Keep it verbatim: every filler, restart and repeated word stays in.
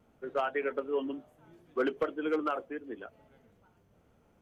ആദ്യഘട്ടത്തിലൊന്നും വെളിപ്പെടുത്തലുകൾ നടത്തിയിരുന്നില്ല.